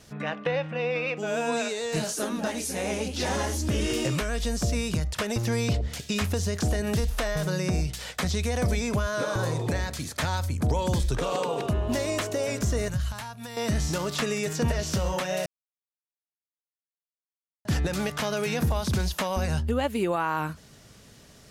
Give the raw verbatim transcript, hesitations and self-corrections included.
Got that flavor. Ooh, yeah. Somebody say just me. Emergency at twenty-three. Eva's extended family. Cause you get a rewind. No. Nappies, coffee, rolls to go. Name states in a hot mess. No chili, it's an S O S. Let me call the reinforcements for you. Whoever you are.